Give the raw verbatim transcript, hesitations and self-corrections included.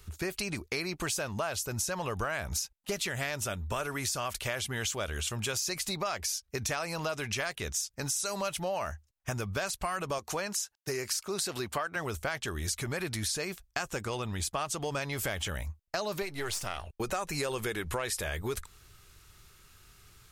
fifty to eighty percent less than similar brands. Get your hands on buttery soft cashmere sweaters from just sixty bucks, Italian leather jackets, and so much more. And the best part about Quince, they exclusively partner with factories committed to safe, ethical, and responsible manufacturing. Elevate your style without the elevated price tag with